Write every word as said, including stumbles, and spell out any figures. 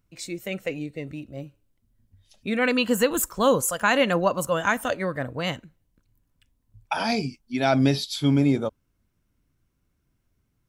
makes you think that you can beat me. You know what I mean? Because it was close. Like, I didn't know what was going on. I thought you were going to win. I, you know, I missed too many of those.